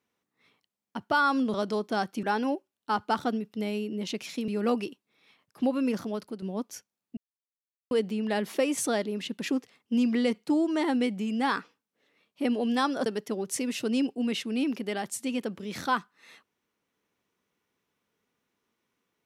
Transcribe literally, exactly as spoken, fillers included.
הפעם נורדות העתיד לנו הפחד מפני נשק כימי-ביולוגי. כמו במלחמות קודמות, אנחנו עדים לאלפי ישראלים שפשוט נמלטו מהמדינה. הם אומנם בתירוצים שונים ומשונים כדי להצדיק את הבריחה.